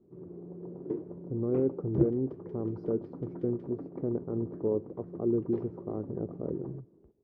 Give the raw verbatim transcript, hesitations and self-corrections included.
Der neue Konvent kann selbstverständlich keine Antwort auf alle diese Fragen erteilen.